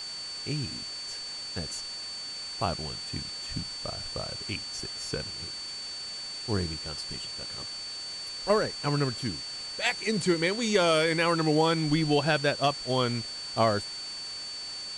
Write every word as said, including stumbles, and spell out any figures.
eight. That's five one two, two five five, eight six seven eight. Or A V consultations dot com. All right, hour number two. Back into it, man. We uh, in hour number one, we will have that up on our